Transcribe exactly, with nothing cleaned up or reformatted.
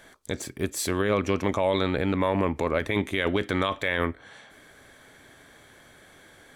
it's it's a real judgment call in, in the moment. But I think, yeah, with the knockdown,